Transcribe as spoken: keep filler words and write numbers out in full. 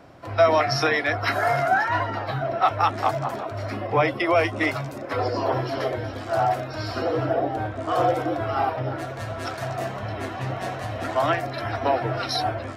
No one's seen it. Wakey, wakey. Mind bobbles.